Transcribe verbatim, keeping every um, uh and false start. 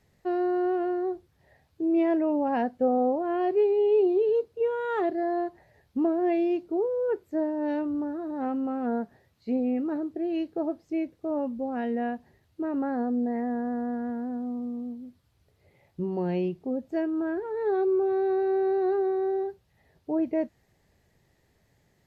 Mi-a luat o aripioară, măicuță, mama, și m-am pricopsit cu o boală, mama mea. Măicuță, mama, uite